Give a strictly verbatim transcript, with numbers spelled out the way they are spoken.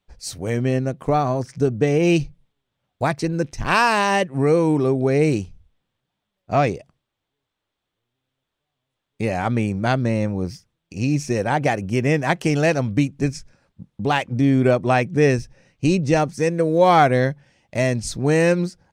swimming across the bay, watching the tide roll away. Oh, yeah. Yeah, I mean, my man was, he said, I got to get in. I can't let him beat this black dude up like this. He jumps in the water and swims